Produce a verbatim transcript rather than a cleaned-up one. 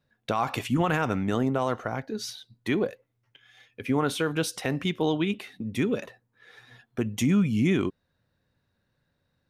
Doc, if you want to have a million dollar practice, do it. If you want to serve just ten people a week, do it. But do you